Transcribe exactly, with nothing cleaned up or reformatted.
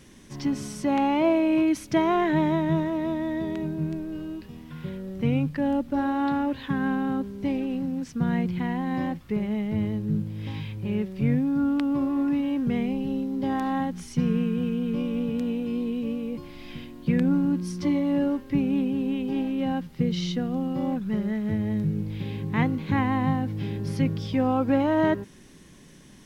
To say stand, think about how things might have been if you remained at sea. You'd still be a fisherman and have security.